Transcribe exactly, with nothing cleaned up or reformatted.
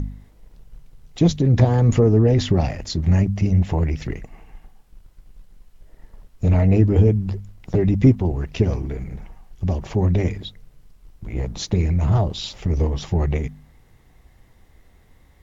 just in time for the race riots of nineteen forty-three. In our neighborhood, thirty people were killed in about four days. We had to stay in the house for those four days.